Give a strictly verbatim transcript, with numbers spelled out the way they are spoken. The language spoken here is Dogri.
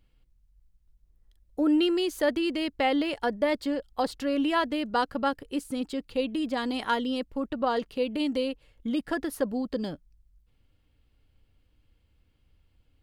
उन्निमीं सदी दे पैह्‌ले अद्धै च आस्ट्रेलिया दे बक्ख बक्ख हिस्सें च खेढी जाने आह्‌लियें फुटबाल खेढें दे लिखत सबूत न।